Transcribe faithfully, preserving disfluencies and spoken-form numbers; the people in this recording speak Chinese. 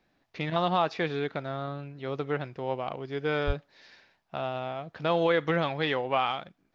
平常的话，确实可能游的不是很多吧。我觉得，呃，可能我也不是很会游吧。